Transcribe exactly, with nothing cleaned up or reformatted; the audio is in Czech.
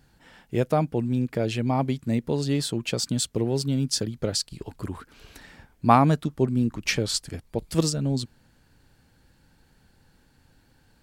Je tam podmínka, že má být nejpozději současně zprovozněný celý Pražský okruh. Máme tu podmínku čerstvě potvrzenou.